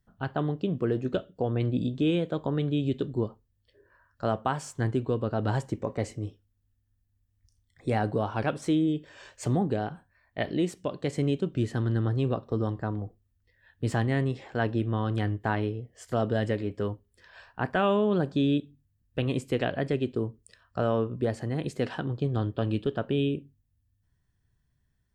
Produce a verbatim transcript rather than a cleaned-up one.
Atau mungkin boleh juga komen di I G atau komen di YouTube gue. Kalau pas, nanti gue bakal bahas di podcast ini. Ya, gue harap sih, semoga at least podcast ini tuh bisa menemani waktu luang kamu. Misalnya nih, lagi mau nyantai setelah belajar gitu. Atau lagi pengen istirahat aja gitu. Kalau biasanya istirahat mungkin nonton gitu, tapi